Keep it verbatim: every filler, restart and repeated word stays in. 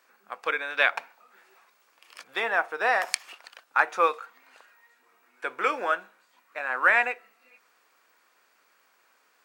I put it into that one. Then after that, I took the blue one and I ran it